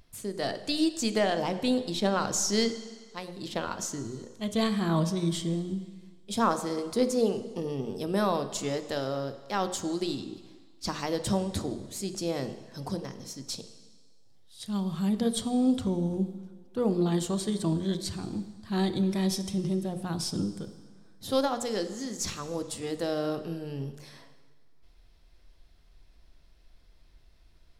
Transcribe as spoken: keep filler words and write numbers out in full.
是的，第一集的来宾怡萱老师，欢迎怡萱老师。大家好，我是怡萱。怡萱老师，你最近嗯有没有觉得要处理小孩的冲突是一件很困难的事情？小孩的冲突对我们来说是一种日常，它应该是天天在发生的。说到这个日常，我觉得嗯。